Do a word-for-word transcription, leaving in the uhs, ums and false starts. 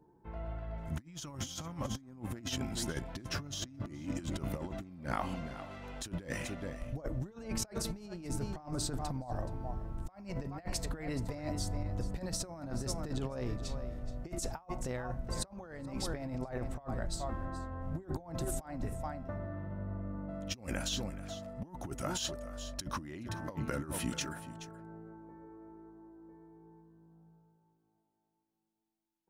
These are some of the innovations that Ditra C B is developing now, now, today, today. What really excites me is the promise of tomorrow. Finding the next great advance, the penicillin of this digital age. It's out there, somewhere in the expanding light of progress. We're going to find it. Join us, join us, work with us to create a better future.